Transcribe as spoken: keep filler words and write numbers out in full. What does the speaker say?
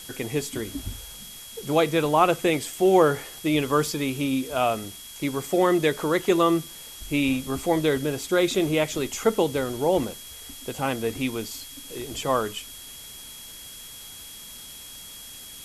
American history. Dwight did a lot of things for the university. He um, he reformed their curriculum. He reformed their administration. He actually tripled their enrollment the time that he was in charge.